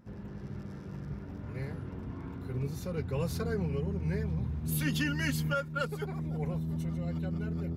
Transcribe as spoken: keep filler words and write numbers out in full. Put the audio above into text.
Ne? Kırmızı sarı Galatasaray mı bunlar oğlum? Ne bu? Sikilmiş federasyon. Orospu çocuğu hakem nerede?